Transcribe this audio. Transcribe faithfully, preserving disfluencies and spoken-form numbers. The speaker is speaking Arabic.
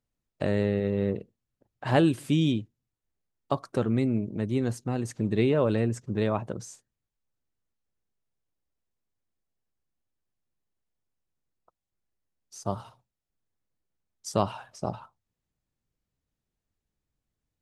آه، هل في اكتر من مدينة اسمها الاسكندرية، ولا هي الاسكندرية واحدة بس؟ صح، صح، صح.